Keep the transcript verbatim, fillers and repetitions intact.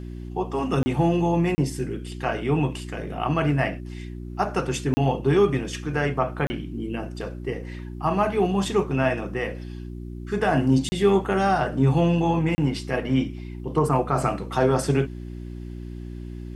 ほとんど日本語を目にする機会、読む機会があんまりない。あったとしても土曜日の宿題ばっかりになっちゃってあまり面白くないので、普段日常から日本語を目にしたりお父さんお母さんと会話する